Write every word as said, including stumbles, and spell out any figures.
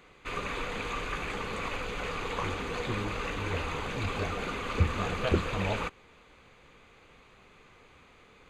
That's come off.